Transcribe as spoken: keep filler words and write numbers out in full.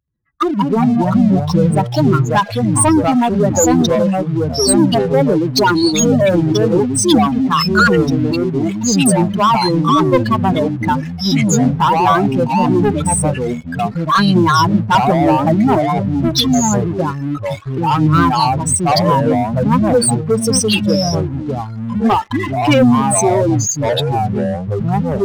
Abbiamo qui una chiesa chiamata Santa Maria del Gelo. Sul cappello leggiamo Angelo Zianta, Angelo, il santuario Apo Cabarocca, si parla anche come Cabarocca. Per anni ha abitato nella Palmera, vicino al bianco. Amava passeggiare proprio su questo sentiero. Ma che emozione!